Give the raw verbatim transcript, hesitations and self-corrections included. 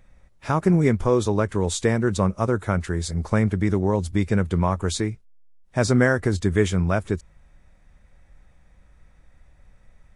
How can we impose electoral standards on other countries and claim to be the world's beacon of democracy? Has America's division left its